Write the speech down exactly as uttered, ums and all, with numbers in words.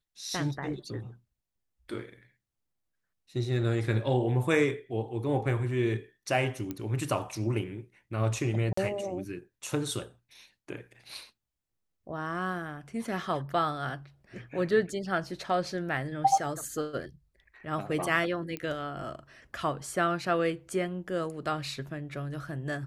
新蛋白质。鲜的东对，新鲜的东西可能哦，我们会，我我跟我朋友会去摘竹子，我们去找竹林，然后去里面采竹哦，子、春笋。对，哇，听起来好棒啊！我就经常去超市买那种小笋，然后回家好棒。用那个烤箱稍微煎个五到十分钟，就很嫩